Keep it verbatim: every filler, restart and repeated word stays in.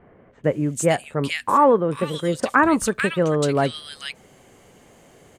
that you get from all of those different greens. So I don't particularly like